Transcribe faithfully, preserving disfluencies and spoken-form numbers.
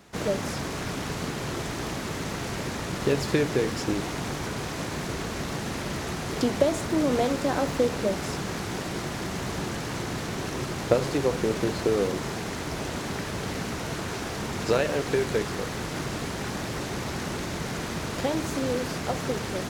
Jetzt. Jetzt Fehlplexen. Die besten Momente auf Fehlplex. Lass dich auf Fehlplex hören. Sei ein Fehlplexer. Grenzenlos auf Fehlplex.